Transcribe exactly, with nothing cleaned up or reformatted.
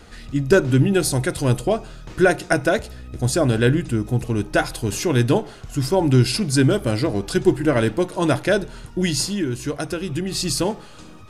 Il date de mille neuf cent quatre-vingt-trois, Plaque Attack, et concerne la lutte contre le tartre sur les dents, sous forme de shoot 'em up, un genre très populaire à l'époque en arcade, ou ici sur Atari deux mille six cents,